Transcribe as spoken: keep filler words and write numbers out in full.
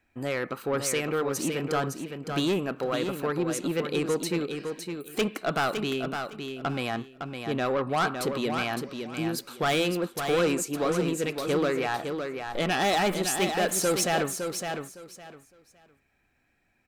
there before there, Sandor before was Sandor even done, was even done being a boy, being before, a boy, he was before even he able, was to able to think about think being, about being a man, a man, you know, or want, you know, to, be or want to be a man. He was playing, he was with, playing toys. with toys. He wasn't even a killer yet. yet. And I, I just and think I, that's I so, sad of, so sad of so sad of